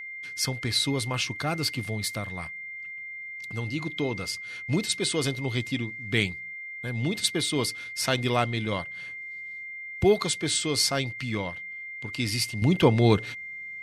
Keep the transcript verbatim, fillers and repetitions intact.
São pessoas machucadas que vão estar lá. Não digo todas. Muitas pessoas entram no retiro bem, né? Muitas pessoas saem de lá melhor. Poucas pessoas saem pior, porque existe muito amor.